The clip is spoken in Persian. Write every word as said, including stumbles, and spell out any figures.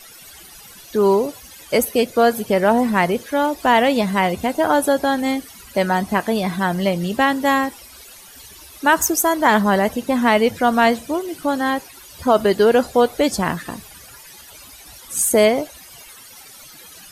دو، اسکیت بازی که راه حریف را برای حرکت آزادانه به منطقه حمله می‌بندد، مخصوصاً در حالتی که حریف را مجبور می‌کند تا به دور خود بچرخد. سه،